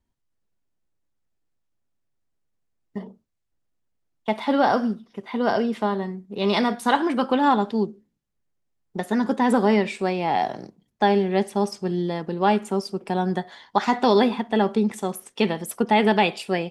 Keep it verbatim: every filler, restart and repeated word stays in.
كانت حلوة قوي، كانت حلوة قوي فعلا. يعني انا بصراحة مش باكلها على طول، بس انا كنت عايزة اغير شوية ستايل الريد صوص وال... والوايت صوص والكلام ده. وحتى والله حتى لو بينك صوص كده، بس كنت عايزة ابعد شوية.